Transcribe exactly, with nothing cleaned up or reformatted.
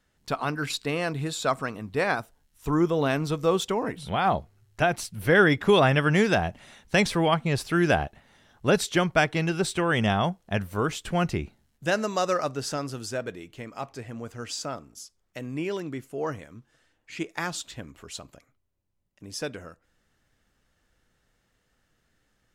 to understand his suffering and death through the lens of those stories. Wow, that's very cool. I never knew that. Thanks for walking us through that. Let's jump back into the story now at verse twenty. Then the mother of the sons of Zebedee came up to him with her sons, and kneeling before him, she asked him for something. And he said to her,